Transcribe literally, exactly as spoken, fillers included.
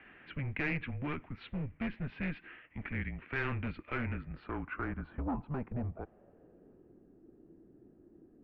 to engage and work with small businesses, including founders, owners and sole traders who want to make an impact.